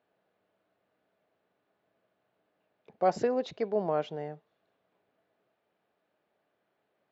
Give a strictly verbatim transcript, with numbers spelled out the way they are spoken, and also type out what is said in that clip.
посылочки бумажные